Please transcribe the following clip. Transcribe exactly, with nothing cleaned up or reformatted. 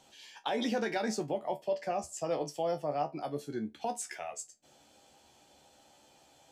Eigentlich hat er gar nicht so Bock auf Podcasts, hat er uns vorher verraten, aber für den Podcast